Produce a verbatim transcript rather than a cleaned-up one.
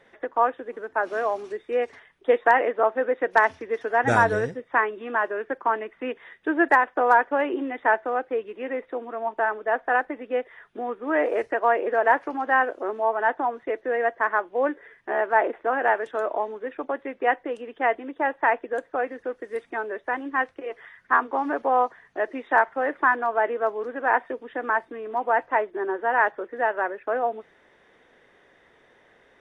کار شده که به فضای آموزشی کشور اضافه بشه، بسیده شدن بله. مدارس سنگی، مدارس کانکسی جزو دستاوردهای این نشست‌ها و پیگیری رئیس جمهور محترم بوده. از طرف دیگه موضوع ارتقای عدالت رو ما در معاونت آموزش ابتدایی و تحول و اصلاح روش‌های آموزش رو با جدیت پیگیری کردیم. که از تاکیدات که آقای دکتر پزشکیان داشتن این هست که همگام با پیشرفت‌های فناوری و ورود به عصر هوش مصنوعی ما باید تجدید نظر اساسی در روش‌های آموزش